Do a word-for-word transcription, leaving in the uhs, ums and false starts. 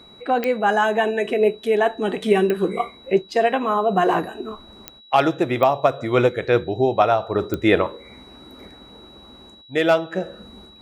වගේ බලා ගන්න කෙනෙක් කියලාත් මට කියන්න පුළුවන්. එච්චරට මාව බලා ගන්නවා. අලුත් විවාහපත් යුවලකට බොහෝ බලාපොරොත්තු තියෙනවා. නිලංක